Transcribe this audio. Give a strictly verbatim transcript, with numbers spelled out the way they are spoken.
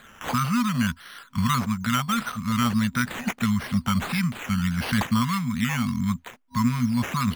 пассажирами в разных городах, разные таксисты, в общем, там семь или шесть новелл, и вот, по-моему, в Лос-Анджелесе